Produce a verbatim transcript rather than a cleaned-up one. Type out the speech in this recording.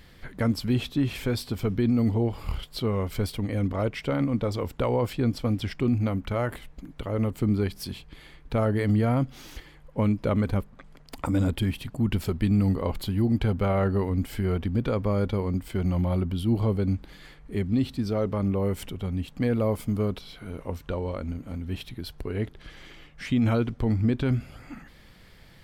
Ganz wichtig, feste Verbindung hoch zur Festung Ehrenbreitstein und das auf Dauer vierundzwanzig Stunden am Tag, dreihundertfünfundsechzig Tage im Jahr. Und damit haben wir natürlich die gute Verbindung auch zur Jugendherberge und für die Mitarbeiter und für normale Besucher, wenn eben nicht die Seilbahn läuft oder nicht mehr laufen wird. Auf Dauer ein, ein wichtiges Projekt. Schienenhaltepunkt Mitte.